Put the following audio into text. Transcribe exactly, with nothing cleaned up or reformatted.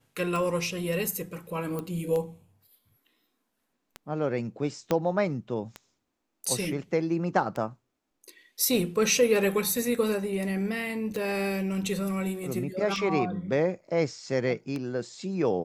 Che lavoro sceglieresti e per quale motivo? Allora, in questo momento ho Sì. scelta illimitata. Sì, puoi scegliere qualsiasi cosa ti viene in mente, non ci sono Allora, limiti mi di orari. piacerebbe essere il C E O